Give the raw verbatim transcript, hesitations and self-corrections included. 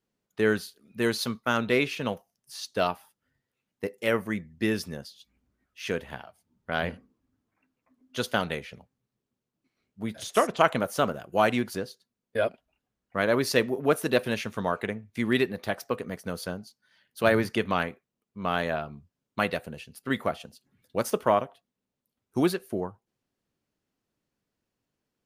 there's there's some foundational stuff that every business should have, right? Mm-hmm. Just foundational. We That's... started talking about some of that. Why do you exist? Yep. Right. I always say, what's the definition for marketing? If you read it in a textbook, it makes no sense. So I always give my my um, my definitions. Three questions. What's the product? Who is it for?